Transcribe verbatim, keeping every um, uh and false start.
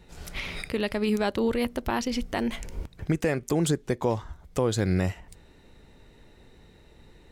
Kyllä kävi hyvä tuuri, että pääsisit tänne. Miten tunsitteko toisenne?